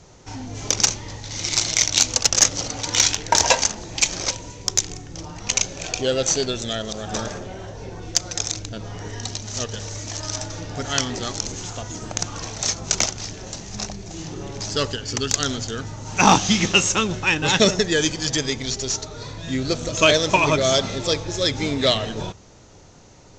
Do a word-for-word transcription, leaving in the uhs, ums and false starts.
Yeah, let's say there's an island right here. And, okay. Put islands out. Stop. So, okay, so there's islands here. Oh, you got sung by an island? Yeah, you can just do that. You can just, just you lift the it's island like from the god. It's like, it's like being God.